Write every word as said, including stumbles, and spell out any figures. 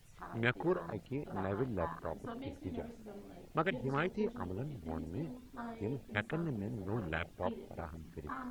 ميكور أكيد نبيل لابتوب إستيجا مگر حمایتی عملاً وون में یعنی ہیکن نے نو لیپ ٹاپ فراہم کری